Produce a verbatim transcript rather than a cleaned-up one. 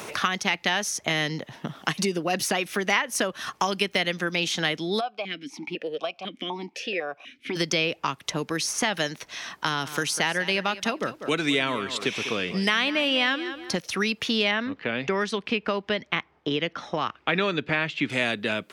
contact us, and I do the website for that, so I'll get that information. I'd love to have some people who'd like to help volunteer for the day October seventh, uh, for, uh, for Saturday, Saturday of, October. of October. What are the hours typically? nine a.m. to three p.m. Okay. Doors will kick open at eight o'clock. I know in the past you've had uh,